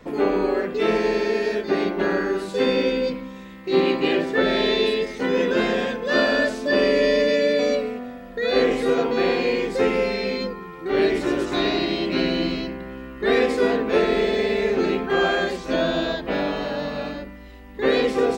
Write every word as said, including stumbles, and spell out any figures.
Forgiving mercy, He gives grace relentlessly. Grace amazing, grace sustaining, grace unveiling Christ above. Grace